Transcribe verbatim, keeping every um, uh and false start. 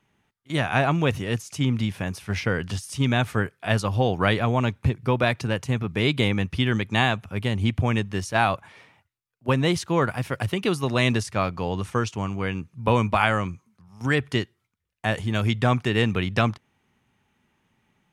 Yeah, I, I'm with you. It's team defense for sure. Just team effort as a whole, right? I want to p- go back to that Tampa Bay game, and Peter McNabb, again, he pointed this out. When they scored, I, I think it was the Landeskog goal, the first one, when Bowen Byram ripped it, at, you know, he dumped it in, but he dumped